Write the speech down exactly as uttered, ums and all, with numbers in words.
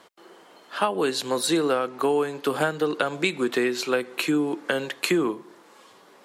How is Mozilla going to handle ambiguities like Q and Q?